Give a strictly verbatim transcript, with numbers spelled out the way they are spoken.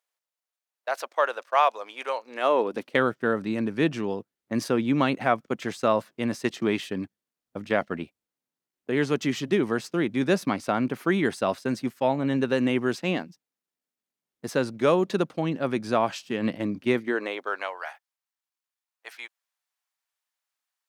That's a part of the problem. You don't know the character of the individual, and so you might have put yourself in a situation of jeopardy. So here's what you should do. Verse three, do this, my son, to free yourself, since you've fallen into the neighbor's hands. It says, go to the point of exhaustion and give your neighbor no rest. If you